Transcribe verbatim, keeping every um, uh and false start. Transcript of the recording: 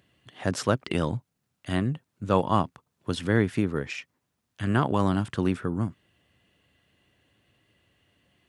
had slept ill, and, though up, was very feverish, and not well enough to leave her room.